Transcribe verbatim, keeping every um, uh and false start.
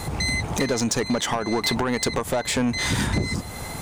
It doesn't take much hard work to bring it to perfection.